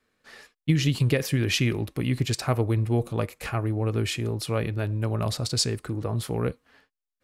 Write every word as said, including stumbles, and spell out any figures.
Usually you can get through the shield, but you could just have a Windwalker like carry one of those shields, right? And then no one else has to save cooldowns for it.